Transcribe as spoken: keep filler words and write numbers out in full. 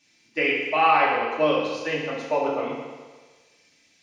day five of the close. This thing comes public on